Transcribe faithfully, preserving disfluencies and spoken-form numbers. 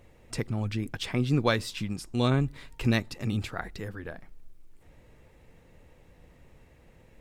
technology are changing the way students learn, connect, and interact every day.